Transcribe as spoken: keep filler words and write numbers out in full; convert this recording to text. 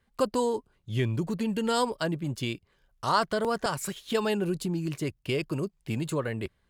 కుక్కతో ఎందుకు తింటున్నాం అనిపించి, ఆ తర్వాత అసహ్యమైన రుచి మిగిల్చే కేక్ను తిని చూడండి.